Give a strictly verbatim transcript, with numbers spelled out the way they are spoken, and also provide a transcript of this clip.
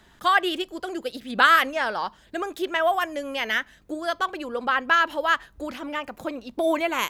ข้อดีที่กูต้องอยู่กับอีผีบ้าเนี่ยเหรอแล้วมึงคิดไหมว่าวันนึงเนี่ยนะกูจะต้องไปอยู่โรงพยาบาลบ้าเพราะว่ากูทำงานกับคนอย่างอีปูเนี่ยแหละ